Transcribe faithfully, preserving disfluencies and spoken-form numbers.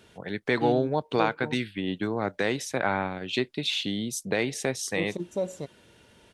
Ele pegou Ele uma placa pegou de vídeo, a dez, a G T X dez sessenta, seiscentos e sessenta.